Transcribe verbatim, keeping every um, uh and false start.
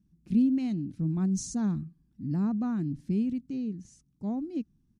krimen, romansa, laban, fairy tales, comic,